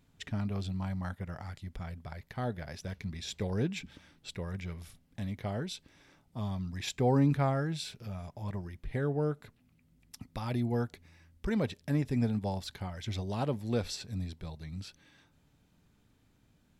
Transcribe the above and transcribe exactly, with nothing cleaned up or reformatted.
condos in my market are occupied by car guys. That can be storage, storage of any cars, um, restoring cars, uh, auto repair work, body work, pretty much anything that involves cars. There's a lot of lifts in these buildings.